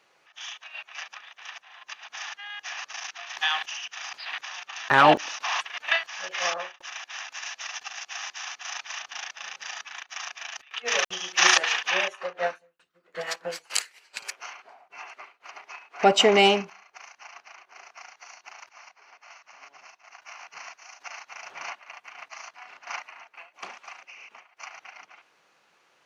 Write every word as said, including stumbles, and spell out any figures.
Out. What's your name?